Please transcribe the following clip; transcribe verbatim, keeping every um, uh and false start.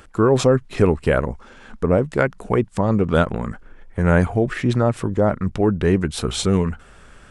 Girls are kittle cattle, but I've got quite fond of that one, and I hope she's not forgotten poor David so soon.